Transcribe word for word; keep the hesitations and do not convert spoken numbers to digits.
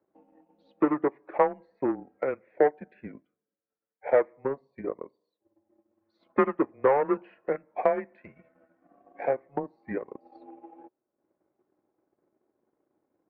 Spirit of counsel and fortitude, have mercy on us. Spirit of knowledge and piety, have mercy on us.